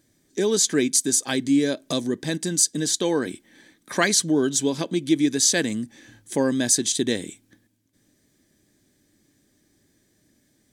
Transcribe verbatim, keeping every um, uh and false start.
illustrates this idea of repentance in a story. Christ's words will help me give you the setting for our message today.